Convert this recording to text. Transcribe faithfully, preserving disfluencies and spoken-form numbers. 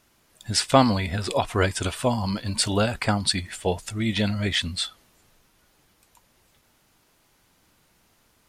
His family has operated a farm in Tulare County for three generations.